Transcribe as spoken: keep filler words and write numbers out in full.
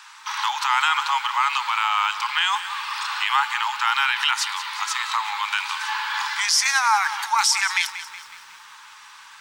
Nos gusta ganar, nos estamos preparando para el torneo y más que nos gusta ganar el clásico, así que estamos contentos. Que sea cuasi amistoso.